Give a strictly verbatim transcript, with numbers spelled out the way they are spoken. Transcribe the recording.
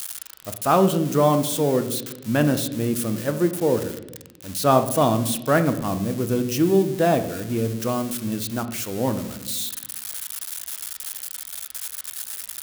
A thousand drawn swords menaced me from every quarter, and Sabthon sprang upon me with a jeweled dagger he had drawn from his nuptial ornaments.